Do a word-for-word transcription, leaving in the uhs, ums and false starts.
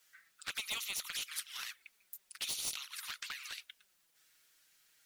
I mean, the obvious question is why? Just to start with quite plainly.